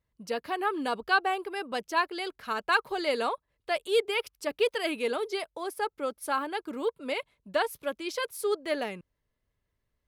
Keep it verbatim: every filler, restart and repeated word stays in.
जखन हम नबका बैंकमे बच्चाक लेल खाता खोलयलहुँ तँ ई देखि चकित रहि गेलहुँ जे ओ सब प्रोत्साहनक रूपमे दस प्रतिशत सूद देलनि।